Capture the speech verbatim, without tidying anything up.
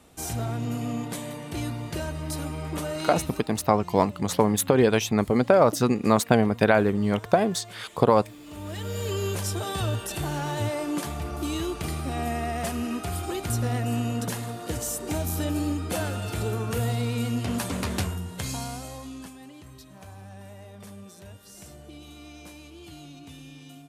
Касти потім стали колонками. Словом, історію я точно не пам'ятаю, але це на основі матеріалів New York Times. Коротко.